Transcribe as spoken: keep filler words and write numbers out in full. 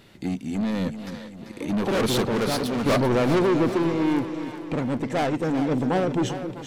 Είναι, είναι χώρος σε χώρες. Για Μπογδανίδη, γιατί πραγματικά ήταν μια εβδομάδα που